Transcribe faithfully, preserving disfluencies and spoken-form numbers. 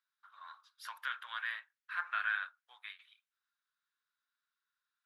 어, 석 달 동안에 한 나라 오게 일이.